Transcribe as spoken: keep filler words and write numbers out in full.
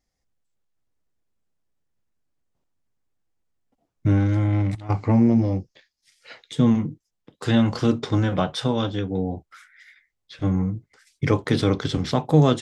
음, 아, 그러면은 좀 그냥 그 돈에 맞춰가지고 좀 이렇게 저렇게 좀 섞어가지고